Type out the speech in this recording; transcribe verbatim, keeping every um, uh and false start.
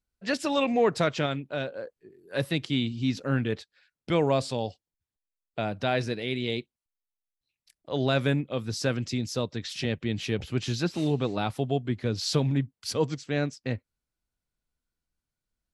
Just a little more touch on, uh, I think he he's earned it. Bill Russell uh, dies at eighty-eight. eleven of the seventeen Celtics championships, which is just a little bit laughable because so many Celtics fans, eh,